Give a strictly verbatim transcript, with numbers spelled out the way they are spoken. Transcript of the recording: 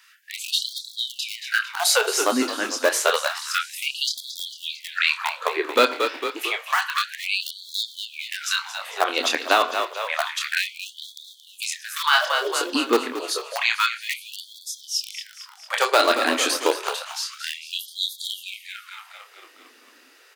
Also, there's a London Times bestseller there. Copy of a book. book, book, book. Haven't yet checked it out. Also ebook and also audiobook. We talk about like anxious thought patterns.